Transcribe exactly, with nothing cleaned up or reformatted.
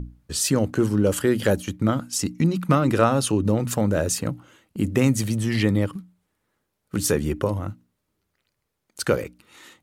Si on peut vous l'offrir gratuitement, c'est uniquement grâce aux dons de fondations et d'individus généreux. Vous ne le saviez pas, hein? C'est correct.